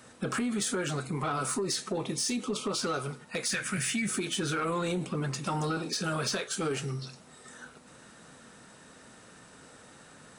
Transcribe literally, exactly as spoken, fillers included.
The previous version of the compiler fully supported C plus plus eleven, except for a few features that are only implemented on the Linux and O S X versions.